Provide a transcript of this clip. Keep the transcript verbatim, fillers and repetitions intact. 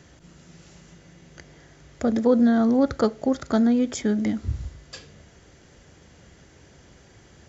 подводная лодка куртка на ютубе